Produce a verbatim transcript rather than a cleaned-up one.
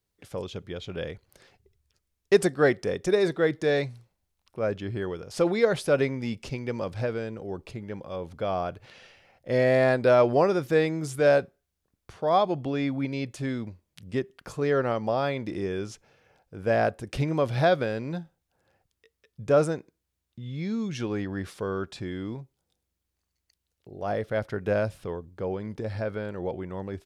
fellowship yesterday. It's a great day. Today's a great day. Glad you're here with us. So we are studying the kingdom of heaven or kingdom of God. And uh, one of the things that probably we need to get clear in our mind is that the kingdom of heaven doesn't usually refer to life after death or going to heaven or what we normally